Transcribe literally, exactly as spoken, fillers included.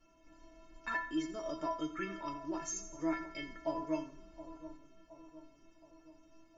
Art is not about agreeing on what's right and or wrong.